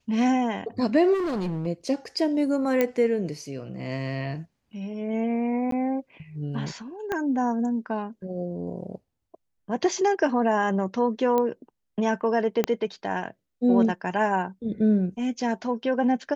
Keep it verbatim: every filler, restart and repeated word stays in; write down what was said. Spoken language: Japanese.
ね食べ物にめちゃくちゃ恵まれてるんですよね。え。へえ。あ、うん。そうなんだ。なんか、そ私なんかほら、あの、東京に憧れて出てきたう。うん、方だから、うん、うん。えーじゃあ東京が懐か